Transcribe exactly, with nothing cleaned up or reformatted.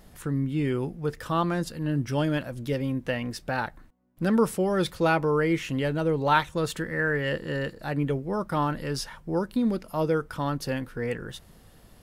from you with comments and enjoyment of giving things back. Number four is collaboration. Yet another lackluster area I need to work on is working with other content creators.